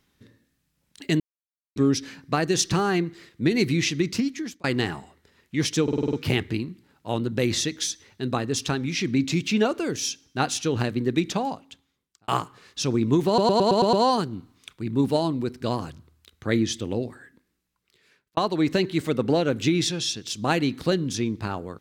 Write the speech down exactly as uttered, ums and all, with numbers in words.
And Hebrews, by this time, many of you should be teachers by now. You're still camping on the basics, and by this time you should be teaching others, not still having to be taught. Ah, so we move on. We move on with God. Praise the Lord. Father, we thank you for the blood of Jesus, its mighty cleansing power.